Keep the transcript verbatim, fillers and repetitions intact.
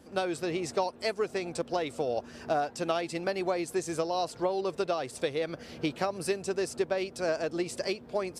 knows that he's got everything to play for uh, tonight. In many ways, this is a last roll of the dice for him. He comes into this debate uh, at least eight points